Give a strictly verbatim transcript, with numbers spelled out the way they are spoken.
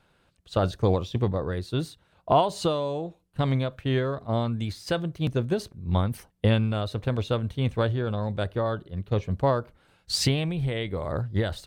besides the Clearwater Superboat races. Also, coming up here on the seventeenth of this month, in uh, September seventeenth, right here in our own backyard in Coachman Park, Sammy Hagar, yes,